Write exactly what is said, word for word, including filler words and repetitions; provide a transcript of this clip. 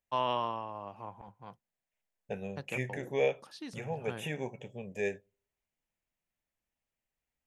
ああ、はあはあはあ。あの、なんかやっぱお究極はかしいですもんね、日本がはい。中国と組んで